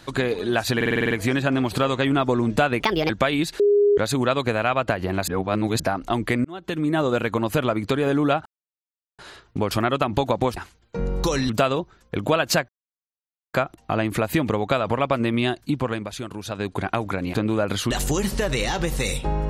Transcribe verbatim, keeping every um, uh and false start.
que las elecciones han demostrado que hay una voluntad de cambio en el país, pero ha asegurado que dará batalla en las de Ubangestá. Aunque no ha terminado de reconocer la victoria de Lula, Bolsonaro tampoco apuesta. Resultado, el cual achaca a la inflación provocada por la pandemia y por la invasión rusa de Ucra- a Ucrania. Sin duda el resultado. La fuerza de A B C.